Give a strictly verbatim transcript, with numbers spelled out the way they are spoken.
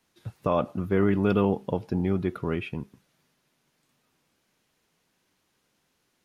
Thought very little of the new decoration.